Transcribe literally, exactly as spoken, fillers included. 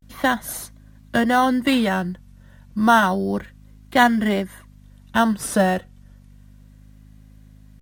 Cymdeithas yno yn fuan, mawr, ganrif, amser.